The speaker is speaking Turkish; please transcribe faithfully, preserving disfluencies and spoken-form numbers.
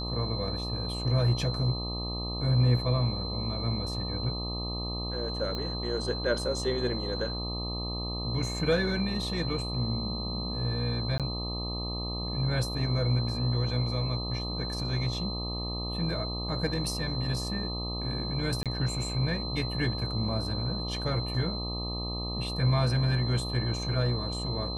kuralı var. İşte sürahi çakıl örneği falan vardı. Onlardan bahsediyordu. Evet abi. Bir özetlersen sevinirim yine de. Bu sürahi örneği şey dostum, e, ben üniversite yıllarında bizim bir hocamız anlatmıştı da kısaca geçeyim. Şimdi akademisyen birisi e, üniversite kürsüsüne getiriyor bir takım malzemeler, çıkartıyor. İşte malzemeleri gösteriyor. Sürahi var, su var,